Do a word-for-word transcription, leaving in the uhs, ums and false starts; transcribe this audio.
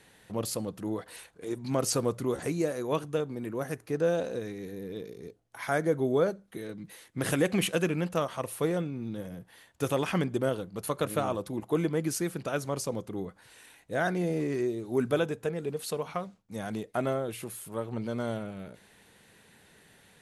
مرسى مطروح. مرسى مطروح هي واخده من الواحد كده آه، حاجه جواك، آه، مخليك مش قادر ان انت حرفيا آه، تطلعها من دماغك، بتفكر فيها مم. على طول. كل ما يجي صيف انت عايز مرسى مطروح يعني. والبلد التانية اللي نفسي اروحها، يعني انا شوف، رغم ان انا